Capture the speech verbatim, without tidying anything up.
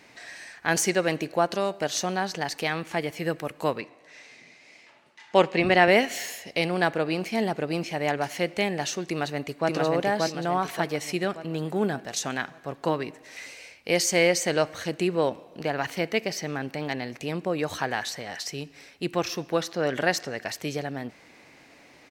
Han sido veinticuatro personas las que han fallecido por COVID. Por primera vez en una provincia, en la provincia de Albacete, en las últimas veinticuatro horas no ha fallecido ninguna persona por COVID. Ese es el objetivo de Albacete, que se mantenga en el tiempo y ojalá sea así, y por supuesto del resto de Castilla-La Mancha.